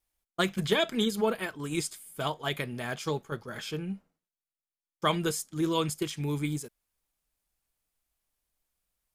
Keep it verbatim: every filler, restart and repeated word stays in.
like, the Japanese one at least felt like a natural progression from the Lilo and Stitch movies.